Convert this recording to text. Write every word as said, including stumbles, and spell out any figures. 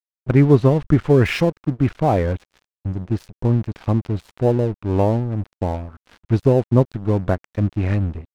but he was off before a shot could be fired, and the disappointed hunters followed long and far, resolved not to go back empty-handed.